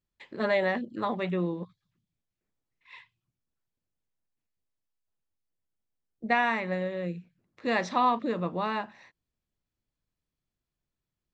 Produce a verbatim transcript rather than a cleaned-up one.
อะไรนะลองไปดูได้เลยเผื่อชอบเผื่อแบบว่า